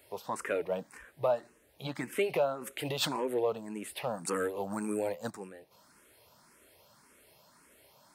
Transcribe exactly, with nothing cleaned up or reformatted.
well, source code, right? But you can think of conditional overloading in these terms, or, or when we want to implement